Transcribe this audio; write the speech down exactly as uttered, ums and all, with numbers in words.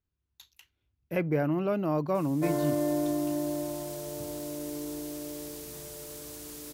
ẹgbẹ̀rún lọ́nà ọgọ́rùn-ún méjì